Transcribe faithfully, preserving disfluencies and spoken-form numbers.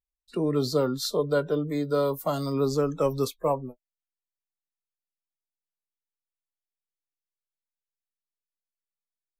two results. So that will be the final result of this problem.